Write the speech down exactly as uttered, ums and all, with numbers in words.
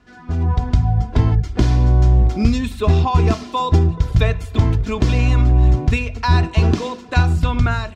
Nu så har jag fått fett stort problem. Det är en gåta som är